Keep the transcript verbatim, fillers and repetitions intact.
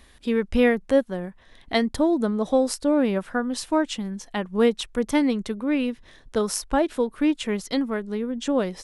He repaired thither, and told them the whole story of her misfortunes, at which, pretending to grieve, those spiteful creatures inwardly rejoiced.